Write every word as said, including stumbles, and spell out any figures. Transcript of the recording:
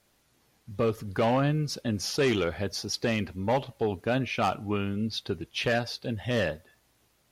Both Goins and Sailor had sustained multiple gunshot wounds to the chest and head.